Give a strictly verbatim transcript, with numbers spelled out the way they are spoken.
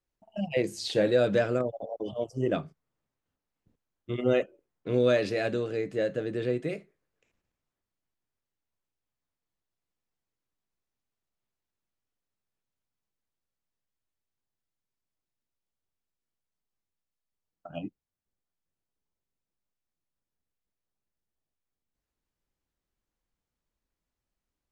Ouais, je suis allé à Berlin en en janvier, là. Ouais, ouais, j'ai adoré. T'es- T'avais déjà été? Ouais.